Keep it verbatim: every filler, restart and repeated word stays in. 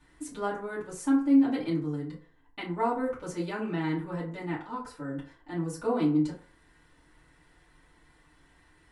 Bludward was something of an invalid, and Robert was a young man who had been at Oxford and was going into